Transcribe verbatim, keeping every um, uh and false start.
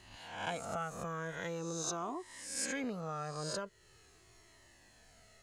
eight fifty-five A M on the dial, streaming live on W.